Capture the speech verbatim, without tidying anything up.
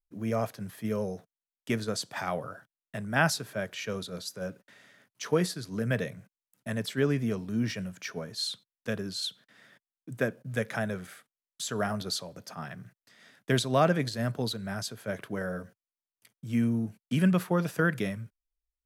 we often feel gives us power. And Mass Effect shows us that choice is limiting, and it's really the illusion of choice that is that that kind of surrounds us all the time. There's a lot of examples in Mass Effect where you, even before the third game,